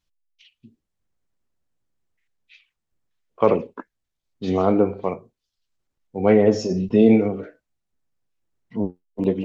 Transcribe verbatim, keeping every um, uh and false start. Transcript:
فرج. المعلم فرج. ومي عز الدين و- واللي